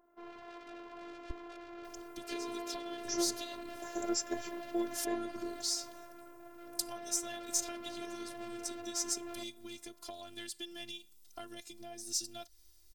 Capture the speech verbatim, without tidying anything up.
Because of the color of their skin. Born foreigners. On this land, it's time to heal those wounds, and this is a big wake-up call, and there's been many. I recognize this is not